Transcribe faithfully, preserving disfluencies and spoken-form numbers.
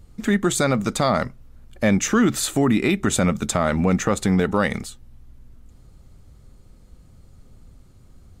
three percent of the time, and truths forty-eight percent of the time when trusting their brains.